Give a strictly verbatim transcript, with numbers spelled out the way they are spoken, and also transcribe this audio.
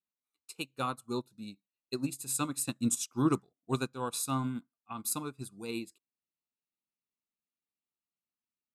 take God's will to be, at least to some extent, inscrutable, or that there are some um, some of his ways